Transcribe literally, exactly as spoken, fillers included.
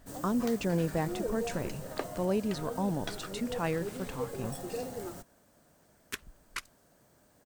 On their journey back to Portray, the ladies were almost too tired for talking.